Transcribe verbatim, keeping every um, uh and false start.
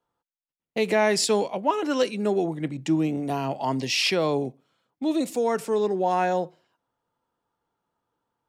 Hey guys, so I wanted to let you know what we're going to be doing now on the show moving forward for a little while.